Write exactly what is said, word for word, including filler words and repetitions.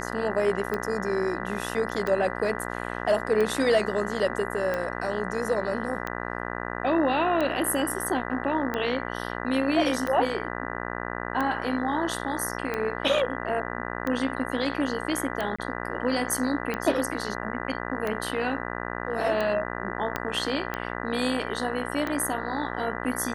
sinon m'envoyer des photos de, du chiot qui est dans la couette, alors que le chiot il a grandi, il a peut-être euh, un ou deux ans maintenant. Oh waouh, c'est assez sympa en vrai. Mais oui, ouais, j'ai toi? fait... Ah, et moi, je pense que euh, le projet préféré que j'ai fait, c'était un truc relativement petit parce que j'ai jamais fait de couverture ouais. euh, en crochet. Mais j'avais fait récemment un petit